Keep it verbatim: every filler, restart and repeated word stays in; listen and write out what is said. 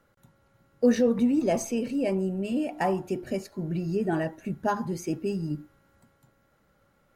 Aujourd'hui, la série animée a été presque oubliée dans la plupart de ces pays.